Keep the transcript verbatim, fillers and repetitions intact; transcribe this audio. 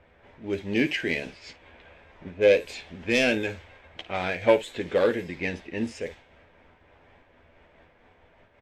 with nutrients that then uh, helps to guard it against insect